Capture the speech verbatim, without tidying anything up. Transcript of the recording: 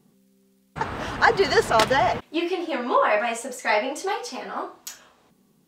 I do this all day. You can hear more by subscribing to my channel